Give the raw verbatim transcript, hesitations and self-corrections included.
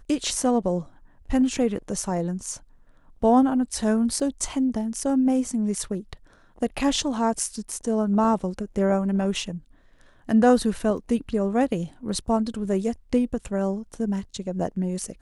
Each syllable penetrated the silence, borne on a tone so tender and so amazingly sweet that casual hearts stood still and marvelled at their own emotion, and those who felt deeply already responded with a yet deeper thrill to the magic of that music.